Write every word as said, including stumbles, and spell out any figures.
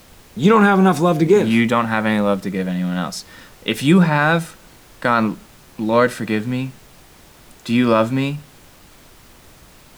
you don't have enough love to give. You don't have any love to give anyone else. If you have gone, Lord, forgive me, do you love me?